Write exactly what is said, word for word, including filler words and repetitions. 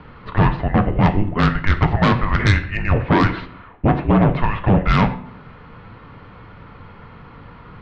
It's close to another level, and again, doesn't matter if there's a head in your face. Once one or two has gone down,